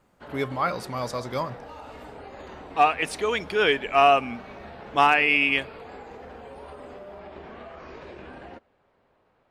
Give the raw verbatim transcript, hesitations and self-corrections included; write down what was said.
We have Miles. Miles, how's it going? Uh, it's going good. Um, my